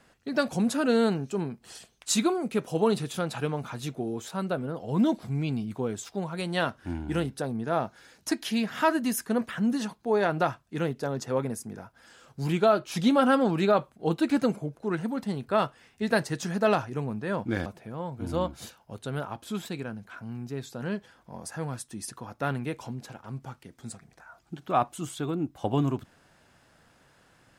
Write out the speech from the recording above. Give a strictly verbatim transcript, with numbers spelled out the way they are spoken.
일단 검찰은 좀 지금 이렇게 법원이 제출한 자료만 가지고 수사한다면 어느 국민이 이거에 수긍하겠냐 음. 이런 입장입니다. 특히 하드디스크는 반드시 확보해야 한다 이런 입장을 재확인했습니다. 우리가 주기만 하면 우리가 어떻게든 복구를 해볼 테니까 일단 제출해달라 이런 건데요. 네. 같아요. 그래서 음. 어쩌면 압수수색이라는 강제 수단을 어, 사용할 수도 있을 것 같다는 게 검찰 안팎의 분석입니다. 근데 또 압수수색은 법원으로